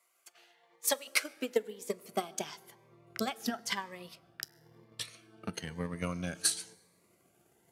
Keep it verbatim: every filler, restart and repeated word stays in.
So it could be the reason for their death. Let's not tarry. Okay, where are we going next?